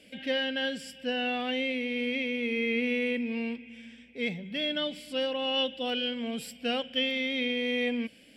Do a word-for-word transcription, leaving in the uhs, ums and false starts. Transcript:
نستعين اهدنا الصراط المستقيم